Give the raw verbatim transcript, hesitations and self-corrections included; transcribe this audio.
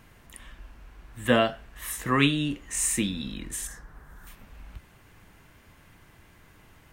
The three C's.